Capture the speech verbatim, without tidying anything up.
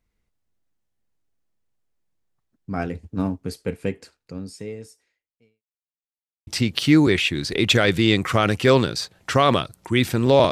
Vale, no, pues perfecto. Entonces, T Q issues, H I V and chronic illness, trauma, grief and loss.